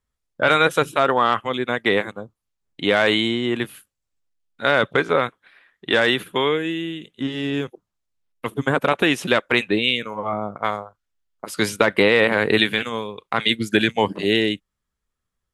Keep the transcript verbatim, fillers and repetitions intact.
Era necessário uma arma ali na guerra, né? E aí ele. É, pois é. E aí foi. E o filme retrata isso, ele aprendendo a, a- as coisas da guerra, ele vendo amigos dele morrer